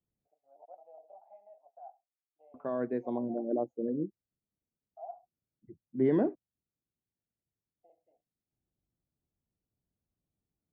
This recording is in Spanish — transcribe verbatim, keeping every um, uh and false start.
Acabas de esa manera de la serie. Dime.